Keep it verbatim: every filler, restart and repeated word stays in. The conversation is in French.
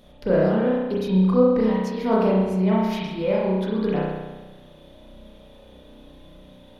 Pearl est une coopérative organisée en filières autour de la